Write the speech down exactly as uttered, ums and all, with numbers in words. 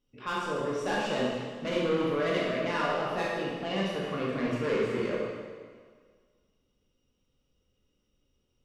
possible recession, many believe we're in it right now, affecting plans for twenty twenty-three for you?